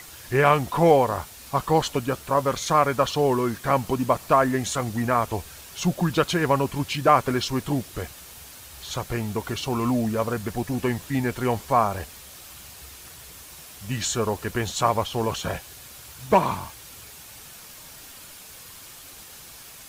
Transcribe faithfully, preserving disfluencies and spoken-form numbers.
E ancora, a costo di attraversare da solo il campo di battaglia insanguinato su cui giacevano trucidate le sue truppe, sapendo che solo lui avrebbe potuto infine trionfare. Dissero che pensava solo a sé. Bah!